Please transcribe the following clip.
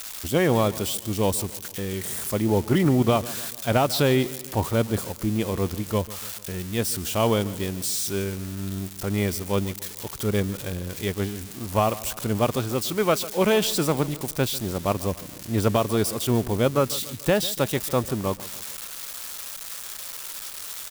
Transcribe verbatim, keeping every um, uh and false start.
Później, ale też dużo osób y, chwaliło Greenwooda. Raczej pochlebnych opinii o Rodrigo y, nie słyszałem, więc y, to nie jest zawodnik, o którym y, jakoś war, przy którym warto się zatrzymywać. O reszcie zawodników też nie za bardzo, nie za bardzo jest o czym opowiadać i też tak jak w tamtym roku.